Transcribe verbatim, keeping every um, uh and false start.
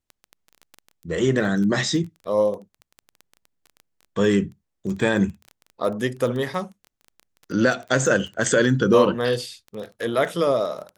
بعيدا عن المحشي. اه. طيب، وتاني؟ اديك تلميحة. لا، اسال اسال انت طب دورك. ماشي، الأكلة